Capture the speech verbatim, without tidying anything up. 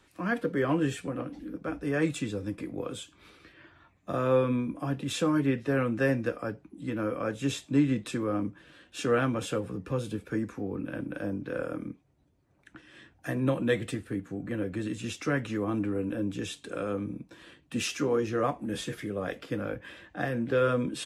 I have to be honest, when I, about the eighties, I think it was, um, I decided there and then that I, you know, I just needed to um, surround myself with positive people and and and um, and not negative people, you know, because it just drags you under and and just um, destroys your upness, if you like, you know. And um,